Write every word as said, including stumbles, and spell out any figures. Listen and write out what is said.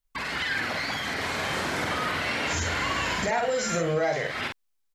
That was the rudder.